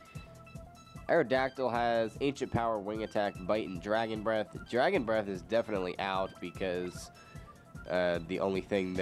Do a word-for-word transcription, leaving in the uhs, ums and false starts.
Aerodactyl has Ancient Power, Wing Attack, Bite, and Dragon Breath. Dragon Breath is definitely out because uh, the only thing that